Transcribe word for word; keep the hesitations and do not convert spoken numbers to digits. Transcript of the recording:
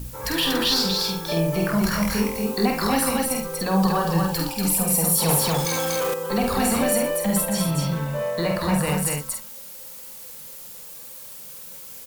Toujours chic et décontracté, La Croisette, l'endroit de toutes les sensations. La Croisette, un style. La Croisette.